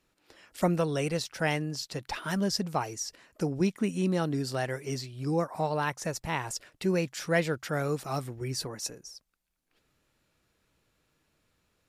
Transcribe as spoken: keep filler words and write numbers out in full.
From the latest trends to timeless advice, the weekly email newsletter is your all-access pass to a treasure trove of resources.